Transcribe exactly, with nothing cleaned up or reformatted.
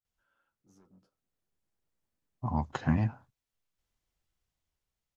sind. Okay.